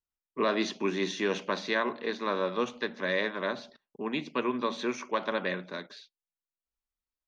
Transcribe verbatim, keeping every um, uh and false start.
La disposició espacial és la de dos tetràedres units per un dels seus quatre vèrtexs.